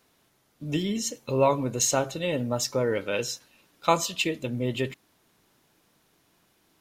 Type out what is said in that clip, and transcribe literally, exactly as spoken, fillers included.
These, along with the Soutenay and Musquoa rivers, constitute the major tributaries.